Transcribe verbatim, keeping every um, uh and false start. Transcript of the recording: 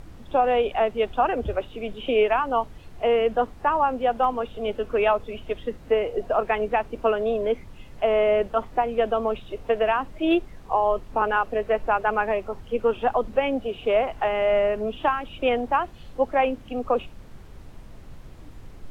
Wczoraj wieczorem, czy właściwie dzisiaj rano dostałam wiadomość, nie tylko ja, oczywiście wszyscy z organizacji polonijnych dostali wiadomość z federacji od pana prezesa Adama Gajkowskiego, że odbędzie się msza święta w ukraińskim kościele.